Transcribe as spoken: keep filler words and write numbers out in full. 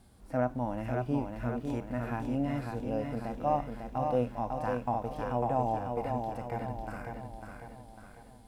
สำหรับหมอนะครับที่ทำคิดนะคะง่ายๆสุดเลยคุณแต่ก็เอาตัวเองออกจากออกไปที่ outdoor ไปทำกิจกรรมต่างๆ